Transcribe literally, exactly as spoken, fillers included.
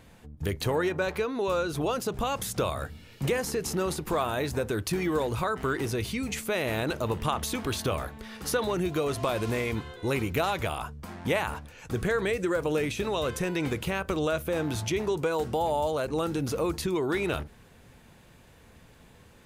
Victoria Beckham was once a pop star. Guess it's no surprise that their two-year-old Harper is a huge fan of a pop superstar, someone who goes by the name Lady Gaga. Yeah, the pair made the revelation while attending the Capital F M's Jingle Bell Ball at London's O two Arena.